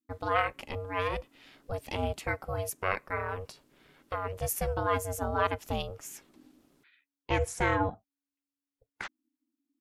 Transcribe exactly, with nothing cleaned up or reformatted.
black and red with a turquoise background. Um, this symbolizes a lot of things. And so